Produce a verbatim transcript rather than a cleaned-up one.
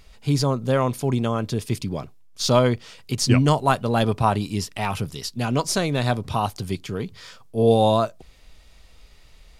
He's on. They're on forty-nine to fifty-one. So it's yep. not like the Labor Party is out of this. Now, not saying they have a path to victory or